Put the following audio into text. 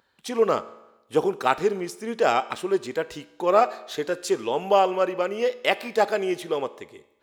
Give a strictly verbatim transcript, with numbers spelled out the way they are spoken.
ছিল না, যখন কাঠের মিস্ত্রিটা আসলে যেটা ঠিক করা সেটার চেয়ে লম্বা আলমারি বানিয়ে একই টাকা নিয়েছিল আমার থেকে।